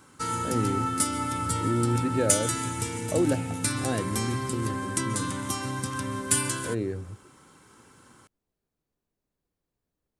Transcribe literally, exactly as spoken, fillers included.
اي ودجاج او لحم عادي ايوه.